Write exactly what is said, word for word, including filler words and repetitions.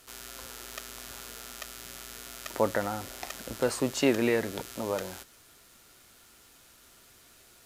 போட்டேனா இப்போ சுவிட்ச் இதுலேயே இருக்குது பாருங்கள்.